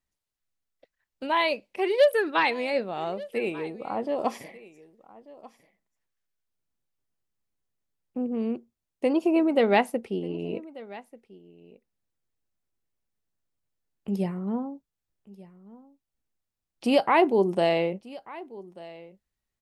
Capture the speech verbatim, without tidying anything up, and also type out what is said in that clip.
Like, could you just invite me over, please? I just... Mm-hmm. Then you can give me the recipe. Then you can give me the recipe. Yeah. Yeah. Do you eyeball though? Do you eyeball though?